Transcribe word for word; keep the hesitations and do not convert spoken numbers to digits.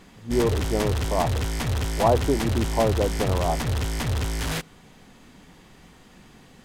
yield a generous profit. Why shouldn't you be part of that generosity?